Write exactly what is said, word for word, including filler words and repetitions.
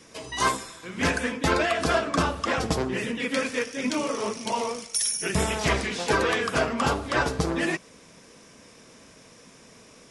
Wir sind die Bläsermafia, wir sind die Viertel in Dur und Moor. Wir sind die tschechische Bläsermafia.